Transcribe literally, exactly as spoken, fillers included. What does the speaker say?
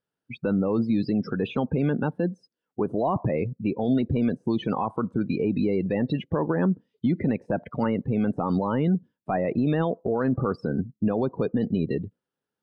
than those using traditional payment methods. With LawPay, the only payment solution offered through the A B A Advantage program, you can accept client payments online, via email, or in person. No equipment needed.